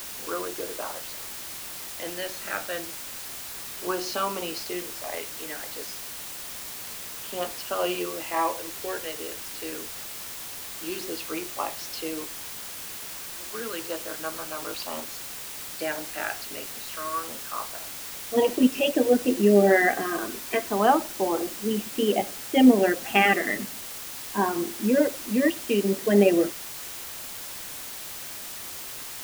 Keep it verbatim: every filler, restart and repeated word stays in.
really good about ourselves. And this happened with so many students. I, you know, I just can't tell you how important it is to use this reflex to really get their number number sense down pat, to make them strong and confident. And if we take a look at your um, S O L scores, we see a similar pattern. Um, your your students, when they were